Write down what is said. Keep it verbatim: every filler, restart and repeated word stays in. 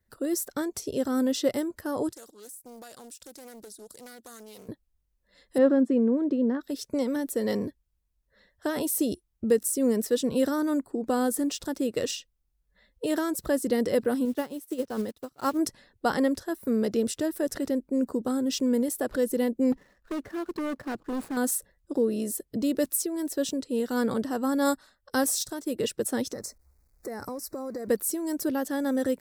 größt anti-iranische M K O-Terroristen bei umstrittenem Besuch in Albanien. Hören Sie nun die Nachrichten im Einzelnen. Raisi: Beziehungen zwischen Iran und Kuba sind strategisch. Irans Präsident Ebrahim Raisi hat am Mittwochabend bei einem Treffen mit dem stellvertretenden kubanischen Ministerpräsidenten Ricardo Cabrizas Ruiz die Beziehungen zwischen Teheran und Havanna als strategisch bezeichnet. Der Ausbau der Beziehungen zu Lateinamerika